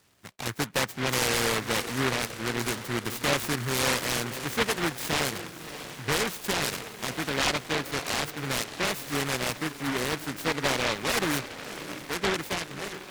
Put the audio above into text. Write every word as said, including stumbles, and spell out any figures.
I think that's one area that we have to really get into a discussion here, and specifically China. There's China. I think a lot of folks are asking that question, and I think you answered some of that already. We're going to talk about it.